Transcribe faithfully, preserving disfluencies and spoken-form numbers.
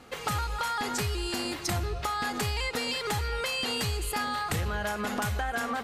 पापा जी चंपा देवी मम्मी सा राम पाता राम